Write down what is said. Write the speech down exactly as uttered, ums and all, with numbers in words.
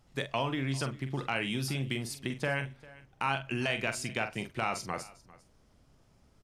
the only reason people are using Beam Splitter are legacy Gatling plasmas.